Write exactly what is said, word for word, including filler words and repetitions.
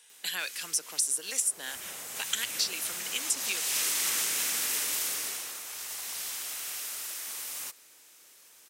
how it comes across as a listener, but actually from an interview.